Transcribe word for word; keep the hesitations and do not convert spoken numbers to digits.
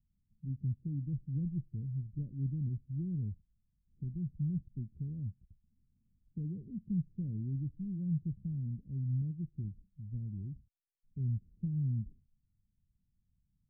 we can see this register has got within it zero. So this must be correct. So what we can say is if you want to find a negative value in sound